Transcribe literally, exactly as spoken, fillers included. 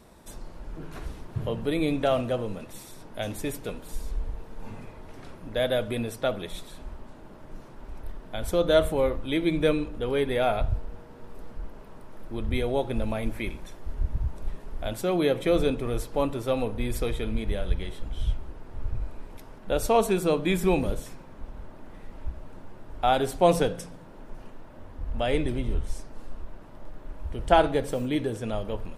of bringing down governments and systems that have been established. And so therefore, leaving them the way they are would be a walk in the minefield. And so we have chosen to respond to some of these social media allegations. The sources of these rumors are sponsored by individuals to target some leaders in our government.